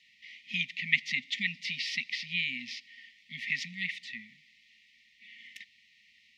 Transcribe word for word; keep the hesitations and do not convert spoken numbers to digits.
he'd committed twenty-six years of his life to.